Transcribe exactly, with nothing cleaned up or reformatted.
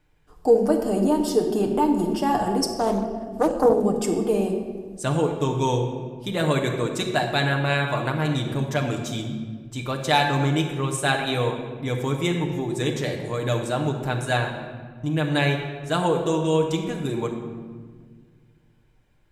Cùng với thời gian sự kiện đang diễn ra ở Lisbon với cùng một chủ đề. Giáo hội Togo, khi đại hội được tổ chức tại Panama vào năm hai nghìn không trăm mười chín, chỉ có cha Dominic Rosario, điều phối viên mục vụ giới trẻ của Hội đồng Giám mục tham gia. Nhưng năm nay, giáo hội Togo chính thức gửi một